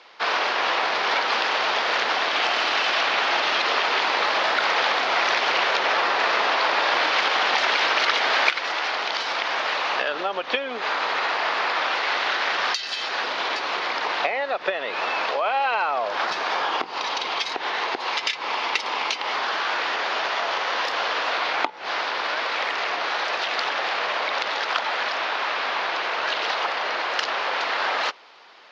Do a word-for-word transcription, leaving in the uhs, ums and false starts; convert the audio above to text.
There's number two. And a penny. Wow.